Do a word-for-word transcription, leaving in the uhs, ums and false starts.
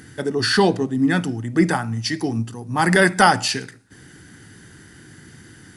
dello sciopero dei minatori britannici contro Margaret Thatcher.